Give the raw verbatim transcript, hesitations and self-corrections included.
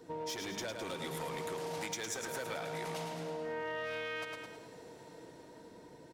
Sceneggiato radiofonico di Cesare Ferrario.